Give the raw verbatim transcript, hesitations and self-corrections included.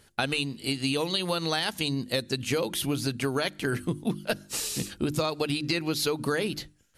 I mean, the only one laughing at the jokes was the director who, who thought what he did was so great.